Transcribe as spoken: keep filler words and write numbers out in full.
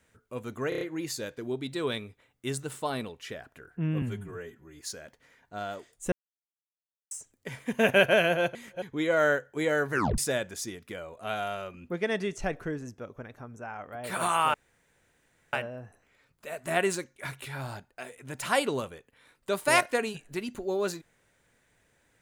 of the Great Reset that we'll be doing is the final chapter mm. of the Great Reset. Uh, so- we are we are very sad to see it go. Um, We're gonna do Ted Cruz's book when it comes out, right? God, the, uh, that that is a oh God. Uh, the title of it, the fact yeah. that he did he put what was it?